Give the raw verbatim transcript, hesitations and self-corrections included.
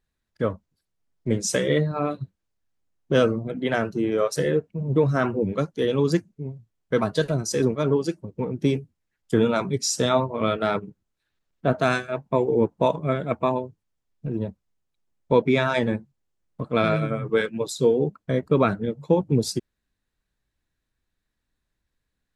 kiểu mình sẽ ờ, bây giờ đi làm thì ờ, sẽ dùng hàm hùng các cái logic, về bản chất là sẽ dùng các logic của công nghệ thông tin, kiểu như làm Excel hoặc là làm data Power, Power, à, Power, cái gì nhỉ? Power bi ai này, hoặc Ừ. là về một số cái cơ bản như code một xíu.